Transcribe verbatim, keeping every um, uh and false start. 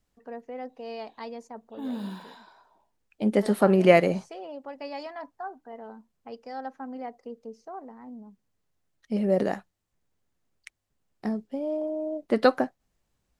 Prefiero que haya ese apoyo ahí entre, Entre entre la tus familia. familiares. Sí, porque ya yo no estoy, pero ahí quedó la familia triste y sola. Ay, no. Es verdad. A ver, te toca.